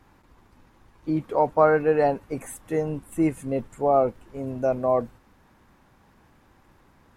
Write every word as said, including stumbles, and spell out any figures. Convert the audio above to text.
It operated an extensive network in the northeast.